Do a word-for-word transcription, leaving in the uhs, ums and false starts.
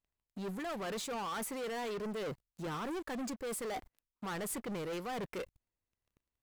இவ்ளோ வருஷம் ஆசிரியரா இருந்து யாரையும் கடிஞ்சு பேசல. மனசுக்கு நிறைவா இருக்கு.